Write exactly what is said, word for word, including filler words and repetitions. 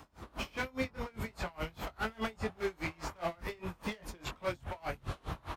Show me the movie times for animated movies that are in theatres close by.